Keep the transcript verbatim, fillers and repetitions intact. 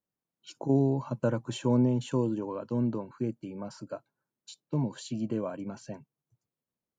非行を働く少年少女がどんどん増えていますが、ちっとも不思議ではありません。